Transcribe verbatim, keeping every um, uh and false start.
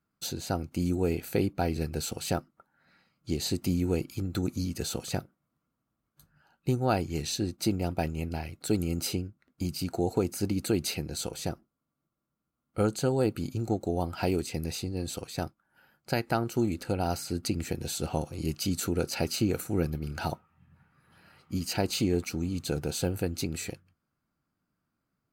史上第一位非白人的首相，也是第一位印度裔的首相。另外也是近两百年来最年轻以及国会资历最浅的首相。而这位比英国国王还有钱的新任首相，在当初与特拉斯竞选的时候，也祭出了柴契尔夫人的名号，以柴契尔主义者的身份竞选。